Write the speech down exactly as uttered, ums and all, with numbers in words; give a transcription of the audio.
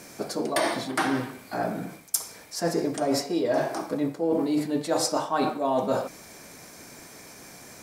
a tool up, because you can um, set it in place here, but importantly you can adjust the height rather